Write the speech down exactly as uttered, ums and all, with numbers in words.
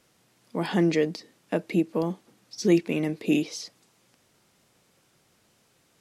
were hundreds of people sleeping in peace.